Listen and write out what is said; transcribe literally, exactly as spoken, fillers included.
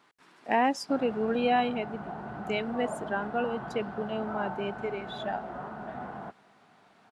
އައިސް ހުރި ރުޅިއާއި ހެދި ދެންވެސް ރަނގަޅު އެއްޗެއް ބުނެވުމާ ދޭތެރޭ ޝާ